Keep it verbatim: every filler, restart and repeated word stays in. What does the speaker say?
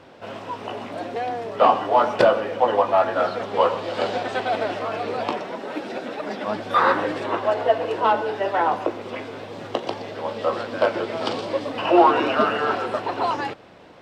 Copy, one seventy, twenty-one ninety-nine, report. one seventy, positive, en route. one seventy, four injured.